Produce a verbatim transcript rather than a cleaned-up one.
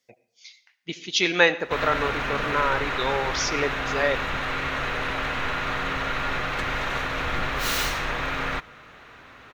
Difficilmente potranno ritornare i Dorsi, le Zeppe.